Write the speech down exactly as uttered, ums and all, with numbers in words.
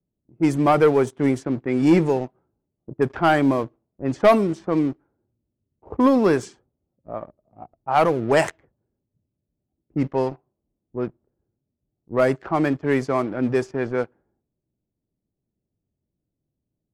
his mother was doing something evil at the time of, and some some clueless, uh, out of whack people would write commentaries on, on this as a